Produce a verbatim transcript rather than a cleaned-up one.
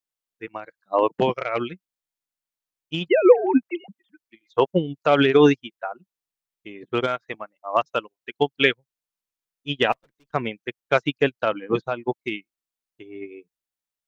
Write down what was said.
de marcador borrable. Y ya lo último que se utilizó fue un tablero digital, que eso era, se manejaba bastante complejo, y ya prácticamente casi que el tablero es algo que, que